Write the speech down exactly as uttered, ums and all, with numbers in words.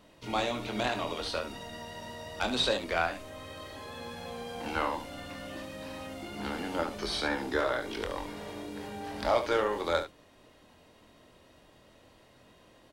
My own command all of a sudden. I'm the same guy. No. No, you're not the same guy, Joe. Out there over that